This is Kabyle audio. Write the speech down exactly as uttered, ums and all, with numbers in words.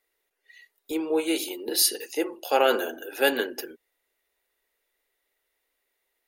Imuyag-ines d imeqqranen, banen-d mliḥ.